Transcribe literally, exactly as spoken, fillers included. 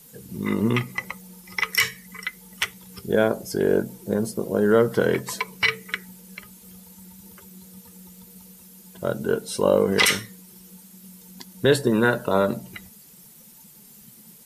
Mm-hmm. Yeah, see, it instantly rotates. I did it slow here. Missed him that time.